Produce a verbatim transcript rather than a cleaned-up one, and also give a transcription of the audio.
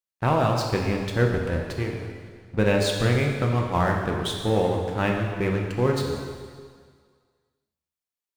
How else could he interpret that tear, but as springing from a heart that was full of kindly feeling towards him?